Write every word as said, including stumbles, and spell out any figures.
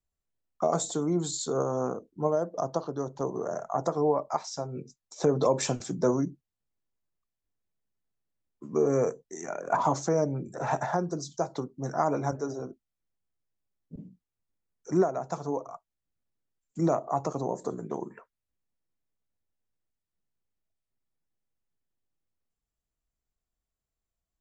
استر ريفز آه، مرعب. اعتقد هو اعتقد هو احسن ثيرد اوبشن في الدوري. ب- يعني حرفيا هاندلز بتاعته من اعلى الهاندلز. لا لا اعتقد هو لا اعتقد هو افضل من دول.